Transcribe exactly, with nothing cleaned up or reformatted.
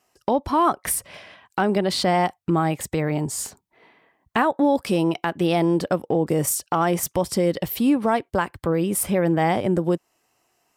or parks. I'm going to share my experience. Out walking at the end of August, I spotted a few ripe blackberries here and there in the woods.